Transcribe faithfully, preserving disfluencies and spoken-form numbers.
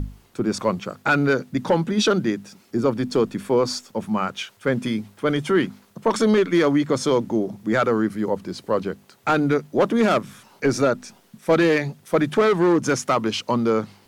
to this contract. And uh, the completion date is of the thirty-first of March, twenty twenty-three. Approximately a week or so ago, we had a review of this project. And uh, what we have is that for the, for the twelve roads established under